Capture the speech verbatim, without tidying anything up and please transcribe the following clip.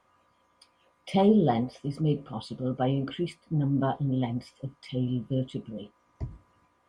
Tail length is made possible by increased number and length of tail vertebrae.